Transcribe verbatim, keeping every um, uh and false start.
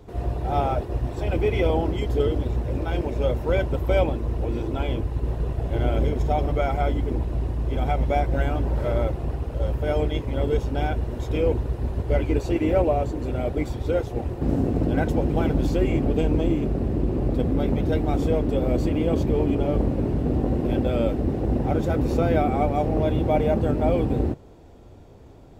I seen a video on YouTube. His name was uh, Fred the Felon was his name, and uh, he was talking about how you can, you know, have a background, uh, uh, felony, you know, this and that, and still got to get a C D L license and uh, be successful. And that's what planted the seed within me to make me take myself to uh, C D L school, you know. And uh, I just have to say, I, I, I want to let anybody out there know that